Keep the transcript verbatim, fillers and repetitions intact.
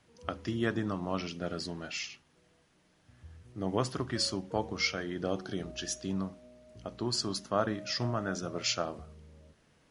а ти jedino možeš da razumeš. Mnogostruki su pokušaji da otkrijem čistinu, a tu se u stvari šuma ne završava.